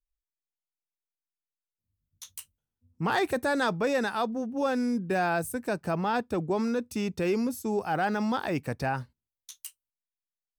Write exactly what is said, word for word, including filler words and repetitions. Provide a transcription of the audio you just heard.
Ma'aikata na bayyana abubuwan da suka kamata gwamnati ta yi musu a Ranar Ma'aikata.